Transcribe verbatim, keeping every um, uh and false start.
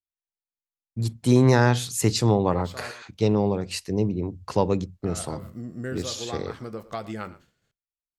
Gittiğin yer seçim olarak مشاعر. genel olarak işte ne bileyim club'a آه، gitmiyorsan bir ميرزا غلام şeye. أحمد القاديان.